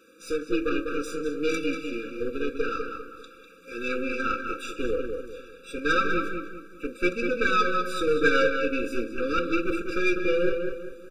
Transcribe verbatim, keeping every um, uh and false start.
simply by pressing the media key and moving it down. And then we have it stored. So now we've configured the balance so that it is a non-legal for trade mode.